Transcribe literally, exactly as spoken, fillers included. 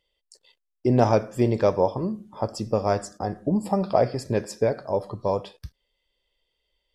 Innerhalb weniger Wochen hat sie bereits ein umfangreiches Netzwerk aufgebaut.